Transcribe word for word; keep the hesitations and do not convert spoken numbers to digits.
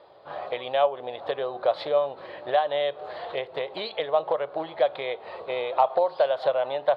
el INAU, el Ministerio de Educación, la ANEP este, y el Banco República, que eh, aporta las herramientas